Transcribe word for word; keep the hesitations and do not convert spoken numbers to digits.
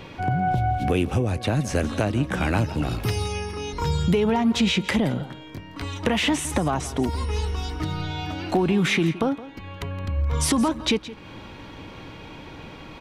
वैभवाच्या जरतारी खाणाखुणा, देवळांची शिखरं, प्रशस्त वास्तू, कोरीव शिल्प, सुबक चित्र